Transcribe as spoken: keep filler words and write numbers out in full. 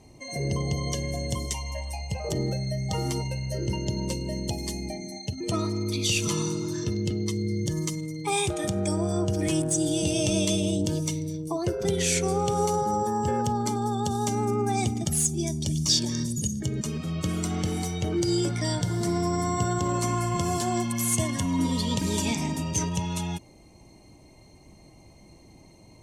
Он пришел, этот добрый день, он пришел, этот светлый час. Никого в целом мире нет.